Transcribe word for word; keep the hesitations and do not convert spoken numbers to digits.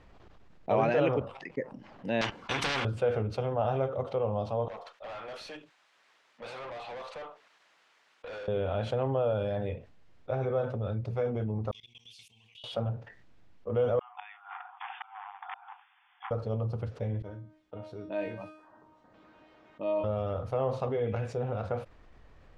او طب على انت الاقل كنت ك... آه. بتسافر بتسافر مع اهلك اكتر ولا مع اصحابك اكتر؟ انا عن نفسي بسافر مع اصحابي اكتر. آه، عشان هم يعني الاهل بقى، انت انت فاهم، بيبقوا متعودين انهم يصرفوا مره في السنه، قليل قوي انك يلا نسافر تاني، فاهم، في نفس الصيف. ايوه. اه. ف- فانا واصحابي بحس ان احنا اخف